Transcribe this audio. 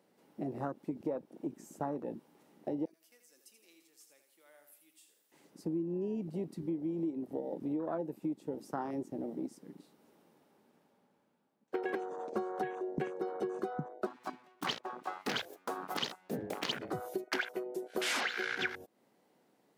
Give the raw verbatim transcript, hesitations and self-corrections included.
and help you get excited. And kids and teenagers, like, you are our future. So we need you to be really involved. You are the future of science and of research.